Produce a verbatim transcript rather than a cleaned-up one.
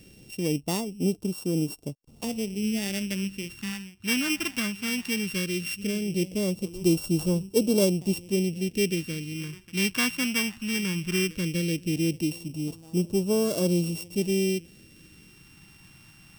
Suwaiba, nutritionniste. Adeline aranda musesane. Le nombre d'enfants que nous enregistrons dépend en fait des saisons et de la disponibilité des aliments. Les cas sont donc plus nombreux pendant les périodes décidées. Nous pouvons enregistrer